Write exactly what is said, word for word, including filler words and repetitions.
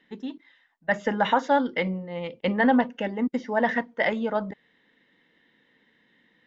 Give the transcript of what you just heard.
صاحبتي. بس اللي حصل إن إن أنا ما اتكلمتش ولا خدت أي رد.